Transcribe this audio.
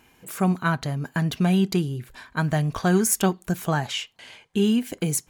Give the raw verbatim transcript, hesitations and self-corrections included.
from Adam and made Eve and then closed up the flesh. Eve is